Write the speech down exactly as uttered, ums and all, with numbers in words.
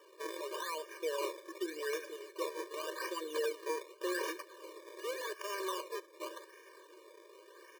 twenty-eight, thirty. Then I came up with